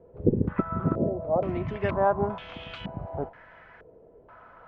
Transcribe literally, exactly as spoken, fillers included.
zehn Grad und niedriger werden.